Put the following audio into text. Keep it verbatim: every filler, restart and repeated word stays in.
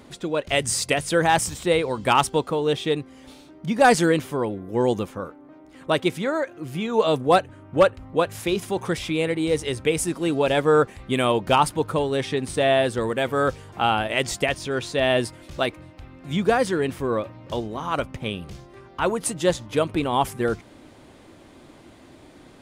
to what Ed Stetzer has to say or Gospel Coalition, you guys are in for a world of hurt. Like, if your view of what what what faithful Christianity is is basically whatever, you know, Gospel Coalition says or whatever uh, Ed Stetzer says, like, you guys are in for a, a lot of pain. I would suggest jumping off their